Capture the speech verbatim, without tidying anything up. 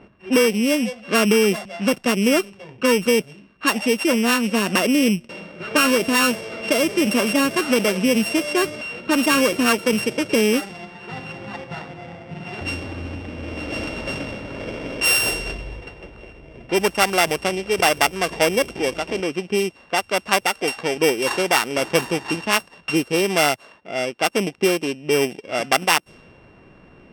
đồi nghiêng, gò đồi, vật cản nước, cầu vệt, hạn chế chiều ngang và bãi mìn. Qua hội thao sẽ tuyển chọn ra các vận động viên xuất sắc tham gia hội thao quân sự quốc tế. Cú một trăm là một trong những cái bài bắn mà khó nhất của các cái nội dung thi. Các thao tác của khẩu đội cơ bản là thuần thục chính xác, vì thế mà uh, các cái mục tiêu thì đều uh, bắn đạt.